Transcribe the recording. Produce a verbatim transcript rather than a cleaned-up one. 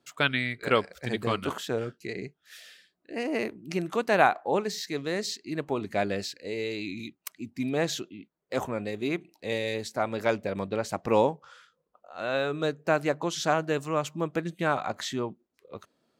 Σου κάνει crop ε, την ε, εικόνα. Το ξέρω, οκ. Okay. Ε, γενικότερα όλες οι συσκευές είναι πολύ καλές. Ε, οι, οι τιμές έχουν ανέβει ε, στα μεγαλύτερα μοντέλα, στα Pro. Ε, με τα διακόσια σαράντα ευρώ ας πούμε παίρνεις μια αξιο,